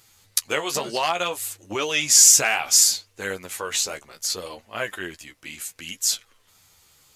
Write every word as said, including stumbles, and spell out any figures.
There was a lot of Willie sass there in the first segment, so I agree with you. Beef beats.